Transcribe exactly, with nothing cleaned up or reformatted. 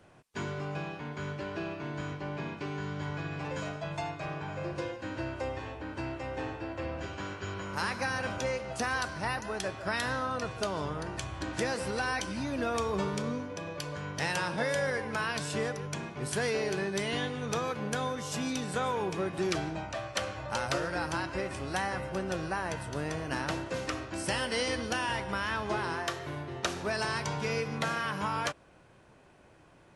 I got a big top hat with a crown of thorns, just like you know who. And I heard my ship is sailing in, Lord knows she's overdue. I heard a high-pitched laugh when the lights went out, sounded like my wife. Well, I gave my heart